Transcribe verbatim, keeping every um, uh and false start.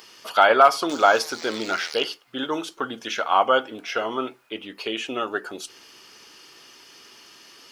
Freilassung leistete Minna Specht bildungspolitische Arbeit im German Educational Reconstruction.